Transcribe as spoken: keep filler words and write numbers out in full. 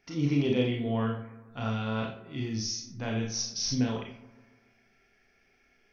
eating it anymore uh, is that it's smelly.